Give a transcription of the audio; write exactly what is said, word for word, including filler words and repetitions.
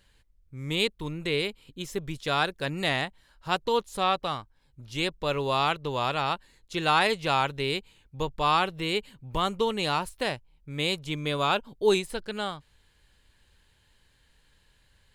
में तुं'दे इस बिचार कन्नै हतोत्साहत आं जे परोआर द्वारा चलाए जा`रदे बपार दे बंद होने आस्तै में जिम्मेवार होई सकनां।